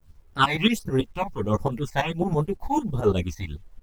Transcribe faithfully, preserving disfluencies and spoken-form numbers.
Irish নৃত্যৰ প্ৰদৰ্শনটো চাই মোৰ মনটো খুব ভাল লাগিছিল।